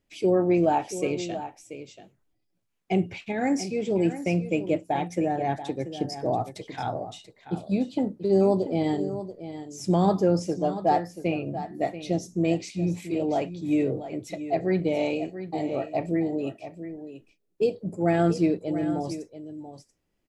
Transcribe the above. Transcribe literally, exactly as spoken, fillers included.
pure relaxation. Pure relaxation. And parents and usually parents think usually they get back to that after their kids go off to college. If you can build in small doses of that thing that just makes you feel like you into every day and or every week, every week, it grounds you in the most